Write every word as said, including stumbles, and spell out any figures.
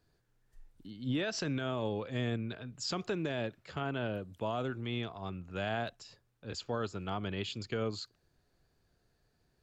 Yes and no. And something that kind of bothered me on that, as far as the nominations goes,